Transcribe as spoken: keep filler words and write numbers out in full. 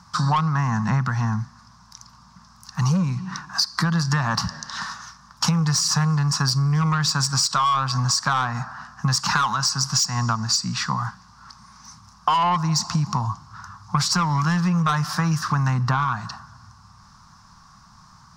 one man, Abraham. And he, as good as dead, came descendants as numerous as the stars in the sky and as countless as the sand on the seashore. All these people were still living by faith when they died.